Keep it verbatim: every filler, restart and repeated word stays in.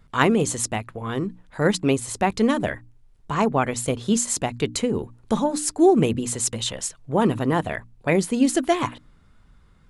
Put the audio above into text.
I may suspect one, Hurst may suspect another. Bywater said he suspected two. The whole school may be suspicious, one of another. Where's the use of that?